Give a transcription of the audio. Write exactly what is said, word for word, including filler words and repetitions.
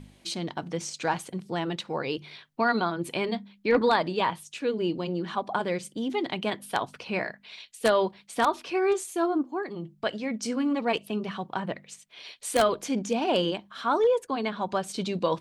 of the stress inflammatory hormones in your blood. Yes, truly, when you help others, even against self-care. So self-care is so important, but you're doing the right thing to help others. So today, Holly is going to help us to do both